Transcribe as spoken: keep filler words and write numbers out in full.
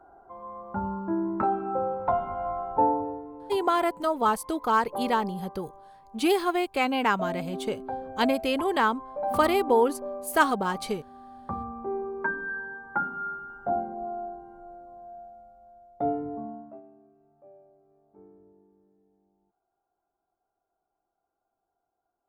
ઇમારતનો વાસ્તુકાર ઈરાની હતો, જે હવે કેનેડામાં રહે છે અને તેનું નામ ફરેબોર્ઝ સાહ્બા છે.